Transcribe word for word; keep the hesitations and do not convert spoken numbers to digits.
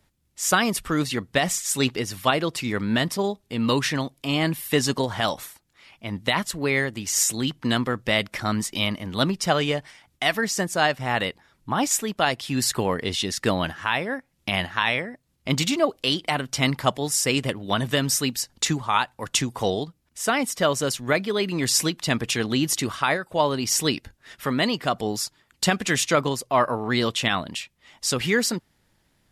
Science proves your best sleep is vital to your mental, emotional, and physical health. And that's where the Sleep Number bed comes in. And let me tell you, ever since I've had it, my sleep I Q score is just going higher and higher. And did you know eight out of ten couples say that one of them sleeps too hot or too cold? Science tells us regulating your sleep temperature leads to higher quality sleep. For many couples, temperature struggles are a real challenge. So here are some